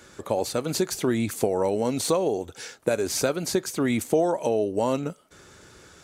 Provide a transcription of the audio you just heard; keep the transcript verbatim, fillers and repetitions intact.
Or call seven six three, four oh one, SOLD. That is seven six three, four oh one,